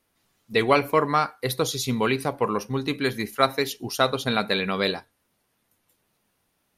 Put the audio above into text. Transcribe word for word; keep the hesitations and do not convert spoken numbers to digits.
De igual forma, esto se simboliza por los múltiples disfraces usados en la telenovela.